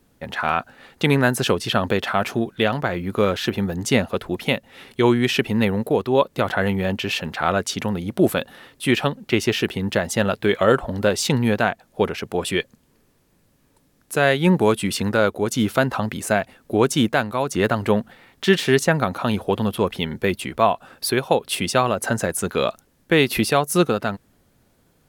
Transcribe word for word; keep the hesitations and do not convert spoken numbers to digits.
检查，这名男子手机上被查出两百余个视频文件和图片。由于视频内容过多，调查人员只审查了其中的一部分。据称，这些视频展现了对儿童的性虐待或者是剥削。在英国举行的国际翻糖比赛国际蛋糕节当中，支持香港抗议活动的作品被举报，随后取消了参赛资格。被取消资格的蛋